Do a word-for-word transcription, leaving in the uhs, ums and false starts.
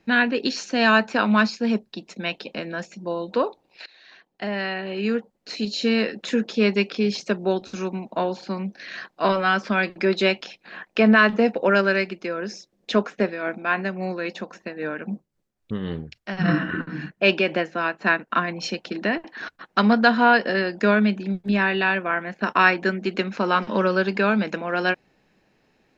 Nerede iş seyahati amaçlı hep gitmek, eee, nasip oldu. Eee, yurt içi Türkiye'deki, işte, Bodrum olsun, ondan sonra Göcek, genelde hep oralara gidiyoruz. Çok seviyorum. Ben de Muğla'yı çok seviyorum. Hımm. Eee, Ege'de zaten aynı şekilde. Ama daha, eee, görmediğim yerler var. Mesela Aydın, Didim falan oraları görmedim. Oralara